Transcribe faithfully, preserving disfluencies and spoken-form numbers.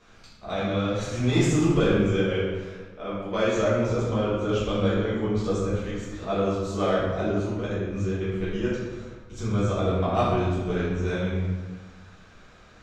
Eine die nächste Superheldenserie. Ähm, wobei ich sagen muss, erstmal sehr spannender Hintergrund, dass Netflix gerade sozusagen alle Superhelden-Serien verliert, beziehungsweise alle Marvel-Superhelden-Serien.